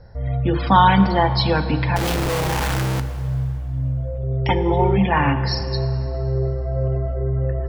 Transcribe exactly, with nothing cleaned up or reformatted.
you find that you are becoming more and more relaxed.